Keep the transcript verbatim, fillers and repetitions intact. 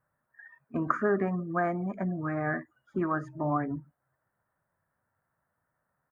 including when and where he was born.